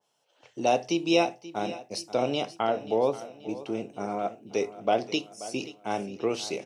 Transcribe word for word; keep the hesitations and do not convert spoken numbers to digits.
Latvia and Estonia are both between uh, the Baltic Sea and Russia.